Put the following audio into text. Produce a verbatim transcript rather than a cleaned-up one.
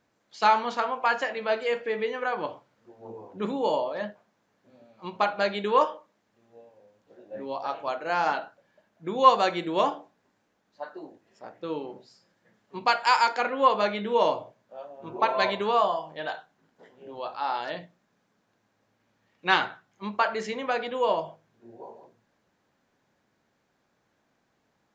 Sama-sama pacak dibagi F P B-nya berapa? Dua. Dua ya. Empat bagi dua? Dua A kuadrat. Dua bagi dua? Satu. Satu. Empat A akar dua bagi dua. Empat bagi dua, ya tak? Dua A ya. Nah, empat di sini bagi dua.